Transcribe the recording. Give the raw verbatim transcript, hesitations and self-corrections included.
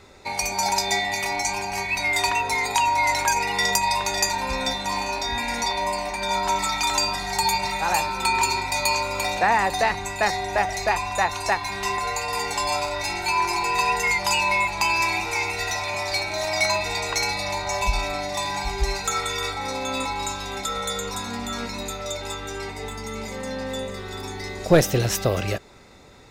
Tää, tää, tää, tää, tää, tää, tää. Questa è la storia